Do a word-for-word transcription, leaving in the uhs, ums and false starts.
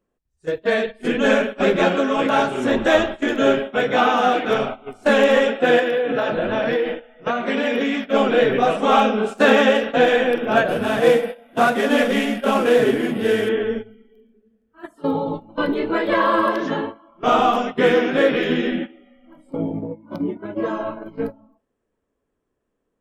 C'était une brigade de Londa, c'était une brigade, c'était la Danaé, la Guénérie dans les basoines, c'était la Danaé, la Guénérie dans les huniers. À son premier voyage, la Guénérie, à son premier voyage.